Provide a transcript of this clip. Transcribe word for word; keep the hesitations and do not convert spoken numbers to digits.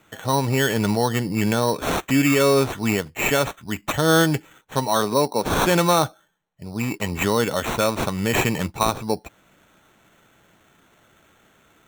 Home here in the Morgan You Know studios. We have just returned from our local cinema, and we enjoyed ourselves some Mission Impossible.